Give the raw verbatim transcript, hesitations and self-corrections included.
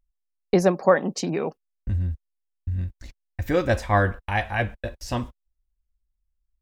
is important to you. Mm-hmm. Mm-hmm. I feel like that's hard. I, I some